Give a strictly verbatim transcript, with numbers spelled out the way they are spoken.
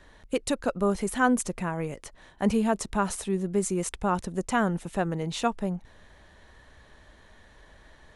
It took up both his hands to carry it, and he had to pass through the busiest part of the town for feminine shopping.